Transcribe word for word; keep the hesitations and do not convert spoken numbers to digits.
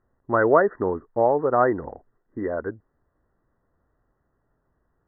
My wife knows all that I know," he added.